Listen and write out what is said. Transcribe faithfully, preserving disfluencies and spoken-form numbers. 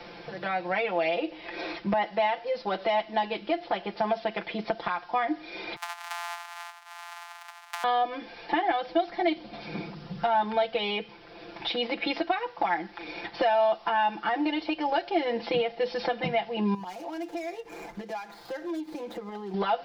the dog right away, but that is what that nugget gets like. It's almost like a piece of popcorn. Um, I don't know, it smells kind of um, like a cheesy piece of popcorn. So um, I'm going to take a look and see if this is something that we might want to carry. The dogs certainly seem to really love